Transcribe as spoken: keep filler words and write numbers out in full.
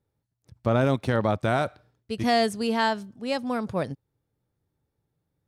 But I don't care about that. Because we have we have more important